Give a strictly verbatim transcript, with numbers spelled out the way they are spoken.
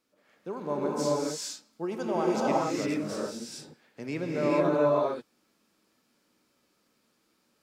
There were moments where even though I was getting presents, and even though